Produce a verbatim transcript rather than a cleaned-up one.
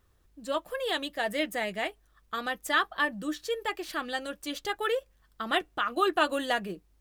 যখনই আমি কাজের জায়গায় আমার চাপ আর দুশ্চিন্তাকে সামলানোর চেষ্টা করি, আমার পাগল পাগল লাগে!